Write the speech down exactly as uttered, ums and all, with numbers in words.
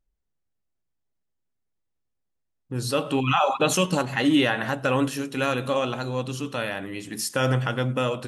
بالظبط. ولا وده صوتها الحقيقي يعني، حتى لو انت شفت لها لقاء ولا حاجه، هو ده صوتها يعني، مش بتستخدم حاجات بقى